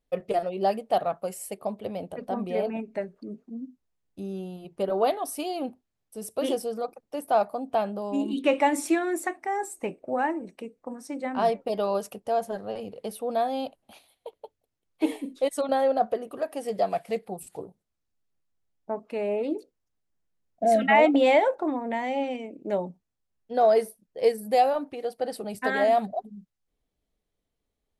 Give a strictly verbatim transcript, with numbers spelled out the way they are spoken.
El piano y la guitarra pues se Se complementan también. complementan. Ujú. Y, pero bueno, sí, entonces pues ¿Y, eso es lo que te estaba y, contando. y qué canción sacaste? ¿Cuál? ¿Qué, cómo se llama? Ay, pero es que te vas a reír. Es una de, es una de una película que se llama Crepúsculo. Ok. ¿Es una de Ajá. miedo? Como una de... No. No, es, es de vampiros, pero es una historia de Ah, amor.